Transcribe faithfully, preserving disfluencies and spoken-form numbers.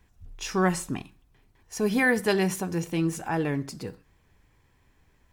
Trust me. So here is the list of the things I learned to do.